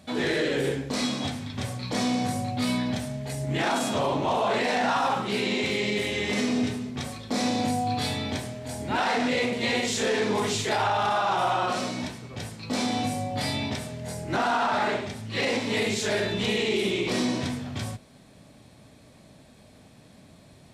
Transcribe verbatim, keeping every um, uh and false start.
Ty, miasto moje, a w nim najpiękniejszy mój świat, najpiękniejsze dni.